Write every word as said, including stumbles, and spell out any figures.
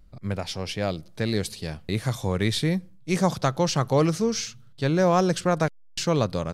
με τα social, τελείως τυχαία. Είχα χωρίσει, είχα οκτακόσιους ακόλουθους και λέω Άλεξ πρέπει να τα γράψεις όλα τώρα.